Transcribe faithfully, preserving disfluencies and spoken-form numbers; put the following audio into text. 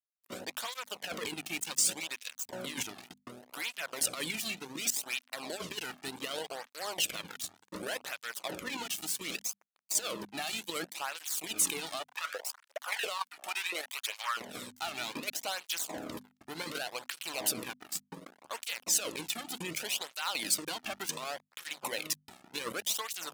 The color of the pepper indicates how sweet it is, usually. Green peppers are usually the least sweet and more bitter than yellow or orange peppers. Red peppers are pretty much the sweetest. So, now you've learned Tyler's sweet scale of peppers. Print it off and put it in your kitchen, or, I don't know, next time just remember that when cooking up some peppers. Okay, so in terms of nutritional values, bell peppers are pretty great. They're rich sources of